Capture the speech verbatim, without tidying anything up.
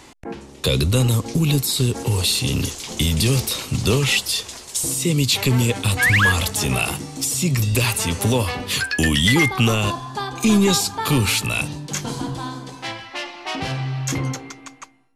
Когда на улице осень, идет дождь с семечками от Мартина. Всегда тепло, уютно и не скучно.